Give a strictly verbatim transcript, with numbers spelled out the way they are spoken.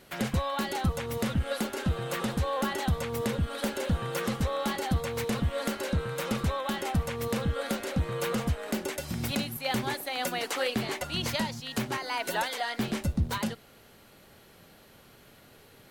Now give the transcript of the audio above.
Be sure she do my life long, long.